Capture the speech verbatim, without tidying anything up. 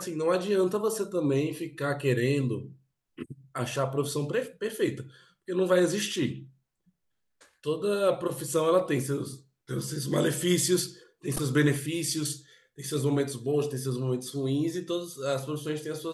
assim, não adianta você também ficar querendo achar a profissão pre- perfeita, porque não vai existir. Toda profissão ela tem seus, tem os seus malefícios, tem seus benefícios, tem seus momentos bons, tem seus momentos ruins, e todas as profissões têm as suas